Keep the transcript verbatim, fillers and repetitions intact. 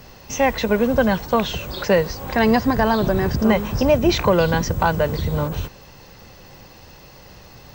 Είσαι αξιοπρεπής με τον εαυτό σου, ξέρεις. Και να νιώθουμε καλά με τον εαυτό. Ναι, είναι δύσκολο να είσαι πάντα αληθινός.